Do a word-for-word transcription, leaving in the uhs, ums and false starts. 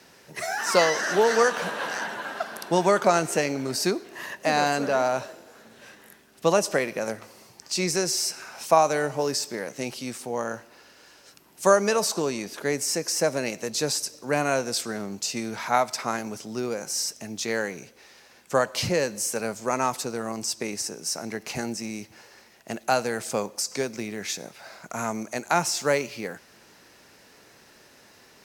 So we'll work, we'll work on saying Musu. And, uh, but let's pray together. Jesus, Father, Holy Spirit, thank you for, for our middle school youth, grades six, seven, eight, that just ran out of this room to have time with Lewis and Jerry. For our kids that have run off to their own spaces under Kenzie and other folks, good leadership. Um, and us right here.